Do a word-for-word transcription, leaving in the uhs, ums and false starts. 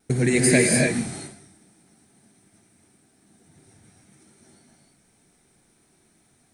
Very excited.